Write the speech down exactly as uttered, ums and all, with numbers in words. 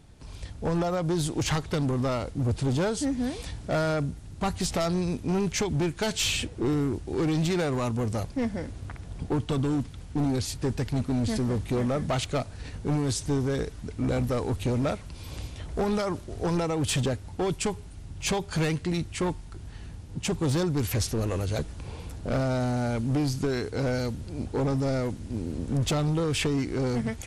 Onlara biz uçaktan burada götüreceğiz. Hı hı. Ee, Pakistan'ın çok birkaç e, öğrenciler var burada. Hı hı. Orta Doğu Üniversite, Teknik Üniversitede okuyorlar. Başka üniversitelerde okuyorlar. Onlar onlara uçacak. O çok çok renkli, çok çok özel bir festival olacak. Ee, biz de e, orada canlı şey e,